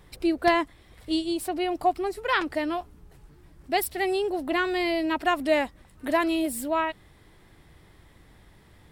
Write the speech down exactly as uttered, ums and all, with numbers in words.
piłkę i, i sobie ją kopnąć w bramkę. No, bez treningów gramy, naprawdę gra nie jest zła.